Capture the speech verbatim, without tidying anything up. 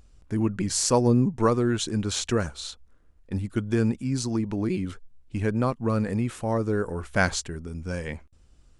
They would be sullen brothers in distress, and he could then easily believe he had not run any farther or faster than they.